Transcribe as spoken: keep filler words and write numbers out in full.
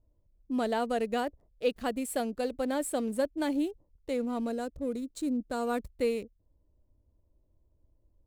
मला वर्गात एखादी संकल्पना समजत नाही तेव्हा मला थोडी चिंता वाटते.